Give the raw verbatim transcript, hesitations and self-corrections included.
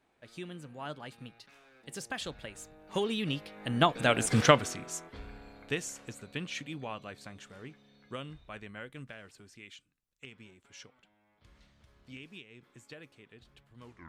where humans and wildlife meet. It's a special place, wholly unique and not without its controversies. This is the Vince Schutte Wildlife Sanctuary, run by the American Bear Association, A B A for short. The A B A is dedicated to promoting